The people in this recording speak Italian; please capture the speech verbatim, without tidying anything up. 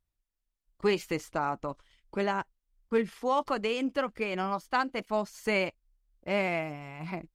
Questo è stato, quella, quel fuoco dentro che nonostante fosse eh,